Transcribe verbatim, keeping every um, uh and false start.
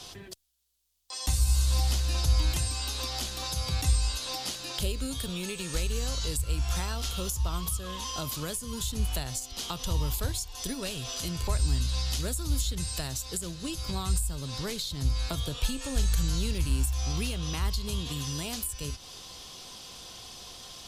K B O O Community Radio is a proud co-sponsor of Resolution Fest, October first through eighth in Portland. Resolution Fest is a week-long celebration of the people and communities reimagining the landscape